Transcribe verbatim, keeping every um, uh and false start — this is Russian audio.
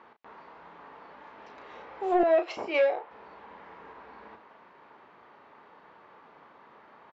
вовсе